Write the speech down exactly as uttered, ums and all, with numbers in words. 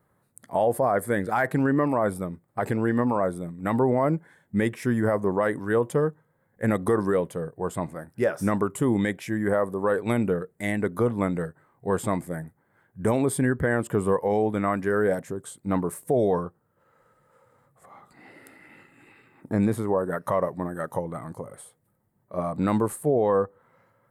All five things. I can rememorize them. I can rememorize them. Number one, make sure you have the right realtor and a good realtor or something. Yes. Number two, make sure you have the right lender and a good lender or something. Don't listen to your parents because they're old and on geriatrics. Number four, fuck. And this is where I got caught up when I got called out in class. Uh, number four,